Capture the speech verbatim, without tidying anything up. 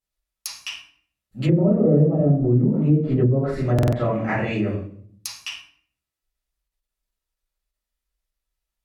Gima oluorore marambulu nie kido boksi maratong' ariyo.